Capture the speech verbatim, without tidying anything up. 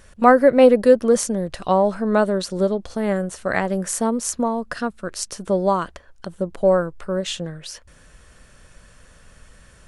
Margaret made a good listener to all her mother's little plans for adding some small comforts to the lot of the poorer parishioners.